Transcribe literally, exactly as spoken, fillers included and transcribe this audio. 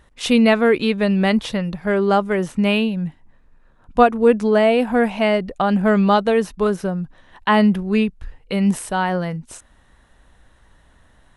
She never even mentioned her lover's name, but would lay her head on her mother's bosom and weep in silence.